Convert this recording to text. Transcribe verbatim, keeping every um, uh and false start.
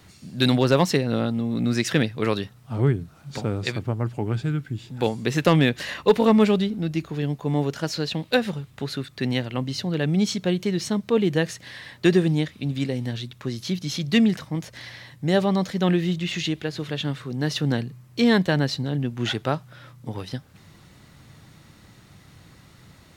de nombreuses avancées à nous, nous exprimer aujourd'hui. Ah oui, bon, ça, ça ben, a pas mal progressé depuis. Bon, ben c'est tant mieux. Au programme aujourd'hui, nous découvrirons comment votre association œuvre pour soutenir l'ambition de la municipalité de Saint-Paul-et-Dax de devenir une ville à énergie positive d'ici deux mille trente. Mais avant d'entrer dans le vif du sujet, place au Flash Info national et international. Ne bougez pas, on revient.